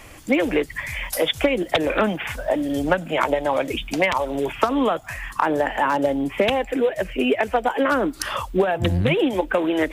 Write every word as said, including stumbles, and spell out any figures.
يولد اشكال العنف المبني على نوع الاجتماع والمسلط على على النساء في الفضاء العام. ومن بين مكونات